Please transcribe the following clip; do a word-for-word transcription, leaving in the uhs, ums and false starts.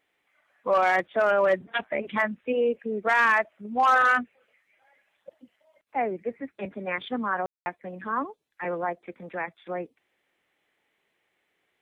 for Chilling with Duff and Kenzie. Congrats. Mwah. Hey, this is international model Kathleen Hall. I would like to congratulate